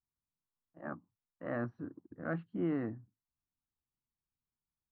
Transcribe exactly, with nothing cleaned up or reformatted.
É, é, eu acho que